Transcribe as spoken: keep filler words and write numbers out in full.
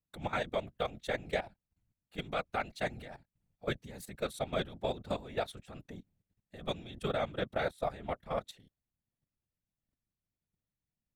ଏବଂ ଟଙ୍ଗଚାଙ୍ଗା କିମ୍ବା ତାନଚାଙ୍ଗା ଐତିହାସିକ ସମୟରୁ ବୌଦ୍ଧ ହୋଇ ଆସୁଛନ୍ତି ଏବଂ ମିଜୋରାମରେ ପ୍ରାୟ ଶହେ ମଠ ଅଛି।